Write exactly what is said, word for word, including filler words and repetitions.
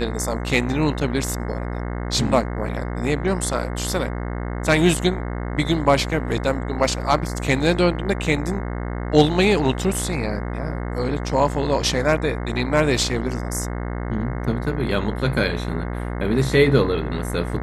desem kendini unutabilirsin bu arada. Hı Şimdi hı. aklıma geldi. Niye biliyor musun abi? Düşünsene. Sen yüz gün bir gün başka bir beden bir gün başka. Abi kendine döndüğünde kendin olmayı unutursun yani. Ya. Öyle tuhaf olan şeyler de deneyimler de yaşayabiliriz aslında. Hı, tabii tabii ya mutlaka yaşanır. Ya bir de şey de olabilir mesela